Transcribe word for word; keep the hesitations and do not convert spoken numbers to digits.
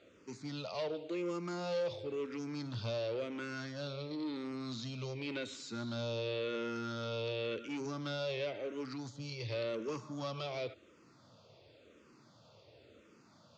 في الأرض وما يخرج منها وما ينزل من السماء وما يعرج فيها وهو معكم